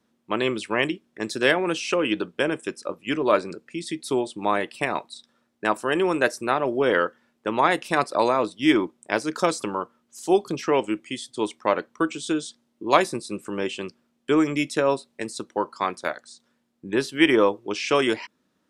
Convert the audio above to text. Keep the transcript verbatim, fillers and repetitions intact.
My name is Randy, and today I want to show you the benefits of utilizing the P C Tools My Accounts. Now, for anyone that's not aware, the My Accounts allows you, as a customer, full control of your P C Tools product purchases, license information, billing details, and support contacts. This video will show you